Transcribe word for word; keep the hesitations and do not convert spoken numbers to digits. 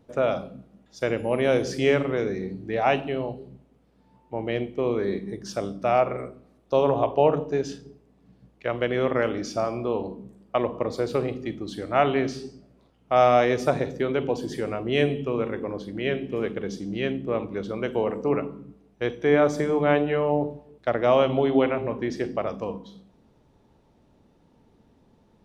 esta ceremonia de cierre de, de año, momento de exaltar todos los aportes que han venido realizando a los procesos institucionales, a esa gestión de posicionamiento, de reconocimiento, de crecimiento, de ampliación de cobertura. Este ha sido un año cargado de muy buenas noticias para todos.